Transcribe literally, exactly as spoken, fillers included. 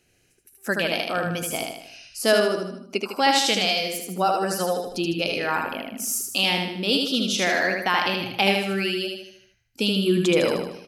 forget it or miss it. So the question is, what result do you get your audience? And making sure that in everything you do,